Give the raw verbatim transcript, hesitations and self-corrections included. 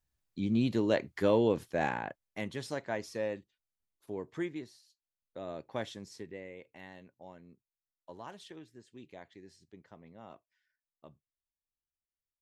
you need to let go of that. And just like I said for previous uh, questions today, and on a lot of shows this week, actually, this has been coming up. Uh,